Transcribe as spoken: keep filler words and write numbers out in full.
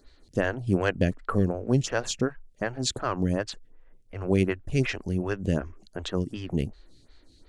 Then he went back to Colonel Winchester and his comrades and waited patiently with them until evening.